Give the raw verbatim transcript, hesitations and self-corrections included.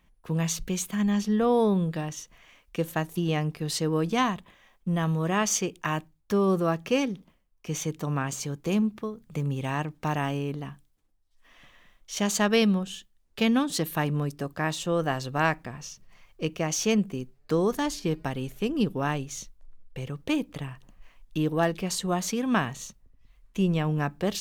cunhas pestanas longas que facían que o seu ollar namorase a todo aquel que se tomase o tempo de mirar para ela. Xa sabemos que non se fai moito caso das vacas e que a xente todas lle parecen iguais, pero Petra, igual que as súas irmás, tiña unha persoa